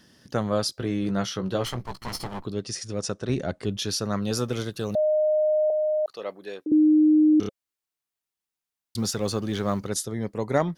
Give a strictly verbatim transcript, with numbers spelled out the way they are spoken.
Vítam vás pri našom ďalšom podcaste v roku dvetisícdvadsaťtri a keďže sa nám nezadržateľne ktorá bude sme sa rozhodli, že vám predstavíme program.